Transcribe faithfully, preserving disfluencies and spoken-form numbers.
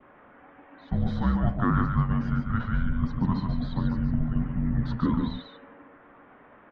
Soluções locais devem ser preferidas para soluções envolvendo muitos campos.